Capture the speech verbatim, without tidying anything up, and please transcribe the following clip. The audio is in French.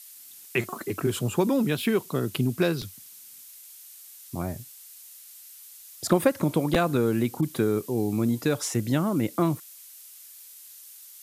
Et que et que le son soit bon, bien sûr, que qu'il nous plaise. Ouais. Parce qu'en fait, quand on regarde, heu, l'écoute, heu, au moniteur, c'est bien, mais un